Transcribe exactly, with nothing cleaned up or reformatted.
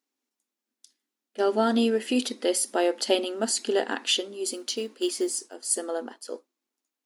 Galvani refuted this by obtaining muscular action using two pieces of similar metal.